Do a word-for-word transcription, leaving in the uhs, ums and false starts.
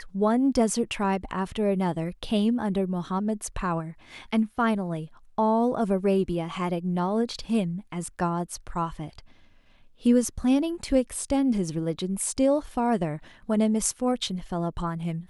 one desert tribe after another came under Muhammad's power, and finally all of Arabia had acknowledged him as God's prophet. He was planning to extend his religion still farther when a misfortune fell upon him